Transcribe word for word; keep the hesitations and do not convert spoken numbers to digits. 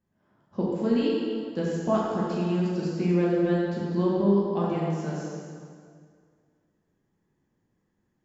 Hopefully, the sport continues to stay relevant to global audiences.